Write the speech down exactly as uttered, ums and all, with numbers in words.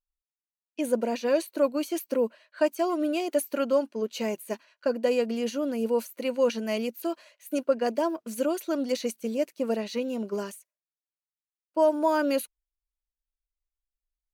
Изображаю строгую сестру, хотя у меня это с трудом получается, когда я гляжу на его встревоженное лицо с не по годам взрослым для шестилетки выражением глаз. «По маме